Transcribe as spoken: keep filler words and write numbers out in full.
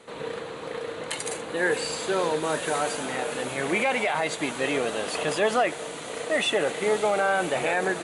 There's so much awesome happening here. We got to get high-speed video of this because there's like there's shit up here going on. The hammer.